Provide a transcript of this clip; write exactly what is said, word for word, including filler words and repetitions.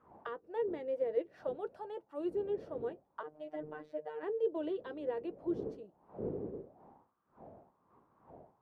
আপনার ম্যানেজারের সমর্থনের প্রয়োজনের সময় আপনি তার পাশে দাঁড়াননি বলেই আমি রাগে ফুঁসছি।